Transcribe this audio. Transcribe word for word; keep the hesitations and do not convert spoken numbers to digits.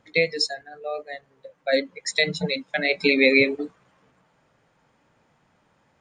Voltage is analog and by extension infinitely variable.